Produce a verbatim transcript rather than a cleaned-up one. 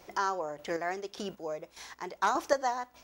hour to learn the keyboard, and after that